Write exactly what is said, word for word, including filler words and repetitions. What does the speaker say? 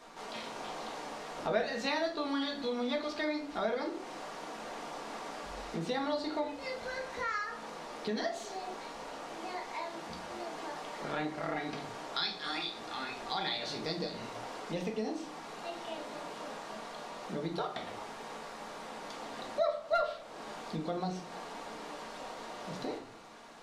A ver, enséñale tus, muñe tus muñecos, Kevin. A ver, ven. Enséñamelos, hijo. ¿Quién es? Ren, ren. Ay, ay, ay. Hola, yo soy Tenten. ¿Y este quién es? ¿Lobito? ¡Uf, uf! ¿Y cuál más? ¿Este?